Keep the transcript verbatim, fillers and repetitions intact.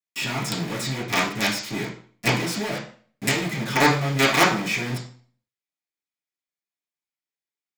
shots on what's in your podcast queue. And guess what? Now you can call them on your auto insurance